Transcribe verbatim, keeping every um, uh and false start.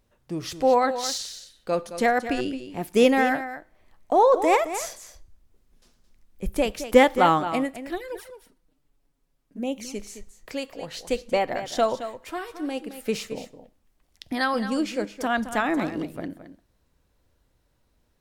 do sports, go to therapy, have dinner. All that, it takes that long. And it kind of makes it click or stick better. So try to make it visual. You know, use your time timer even.